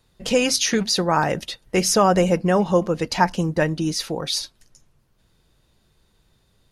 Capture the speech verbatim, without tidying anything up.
Mackay's troops arrived, they saw they had no hope of attacking Dundee's force.